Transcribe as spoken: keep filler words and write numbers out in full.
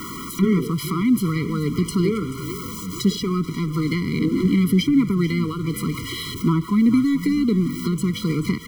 I don't know if refine's the right word, but to like to show up every day. And, you know, if you're showing up every day, a lot of it's like not going to be that good, and that's actually okay.